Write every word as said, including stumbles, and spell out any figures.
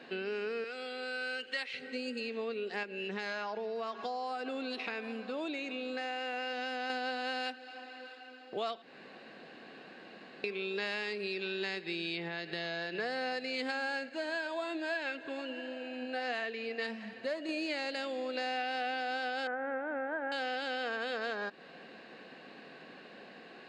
تحتهم الأنهار وقالوا الحمد لله لله الذي هدانا لهذا وما كنا لنهتدي لولا